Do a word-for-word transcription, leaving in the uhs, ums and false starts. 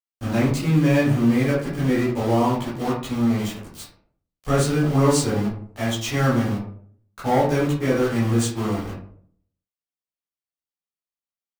The nineteen men who made up the committee belonged to fourteen nations. President Wilson, as chairman, called them together in this room.